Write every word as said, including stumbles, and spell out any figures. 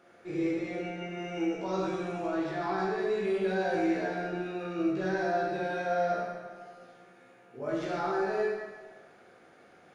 وجعل